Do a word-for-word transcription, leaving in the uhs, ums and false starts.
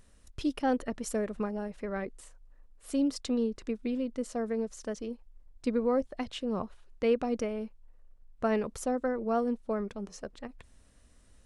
Piquant episode of my life, he writes, seems to me to be really deserving of study, to be worth etching off, day by day, by an observer well informed on the subject.